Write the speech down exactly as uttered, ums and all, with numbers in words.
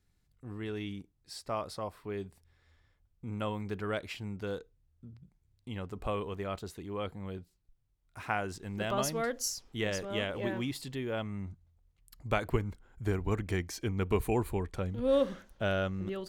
really starts off with knowing the direction that, you know, the poet or the artist that you're working with has in the their buzzwords mind. Buzzwords. Yeah, well. yeah. yeah. We, we used to do um, back when there were gigs in the before four time. Oh, um, the old